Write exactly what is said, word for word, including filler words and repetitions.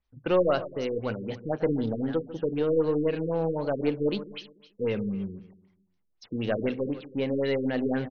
Nosotros hace, bueno, ya está terminando su periodo de gobierno Gabriel Boric. Eh, si Gabriel Boric viene de una alianza